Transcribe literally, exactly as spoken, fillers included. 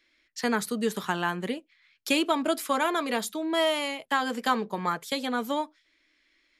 σε ένα στούντιο στο Χαλάνδρι και είπαμε πρώτη φορά να μοιραστούμε τα δικά μου κομμάτια για να δω